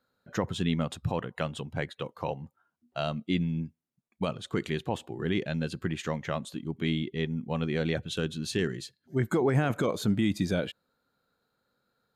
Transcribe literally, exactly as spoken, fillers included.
drop us an email to pod at guns on pegs dot com um, in, well, as quickly as possible, really. And there's a pretty strong chance that you'll be in one of the early episodes of the series. We've got, we have got some beauties, actually.